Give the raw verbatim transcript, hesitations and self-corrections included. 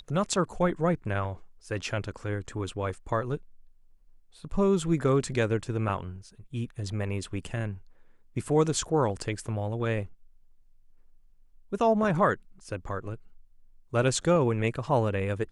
"The nuts are quite ripe now," said Chanticleer to his wife Partlet. "Suppose we go together to the mountains and eat as many as we can, before the squirrel takes them all away." "With all my heart," said Partlet. "Let us go and make a holiday of it